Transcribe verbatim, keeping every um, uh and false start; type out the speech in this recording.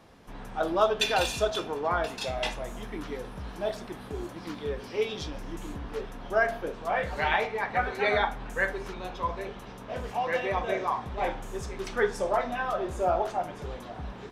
I love it. They got such a variety, guys. Like, you can get Mexican food, you can get Asian, you can get breakfast, right? Right, yeah, yeah, yeah, yeah. Breakfast and lunch all day. Every, all day, all day long. Like, it's, it's crazy. So right now, it's, uh, what time is it right now?